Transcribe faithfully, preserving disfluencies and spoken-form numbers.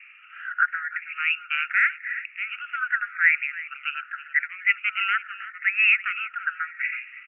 atau cumi lain ya kan, dan itu sangat lumayan ya seperti itu. Dan kalau saya bisa dilihat foto-fotonya ya tadi itu memang